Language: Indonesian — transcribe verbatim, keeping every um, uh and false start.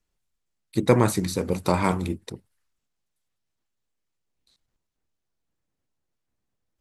kita masih bisa bertahan gitu.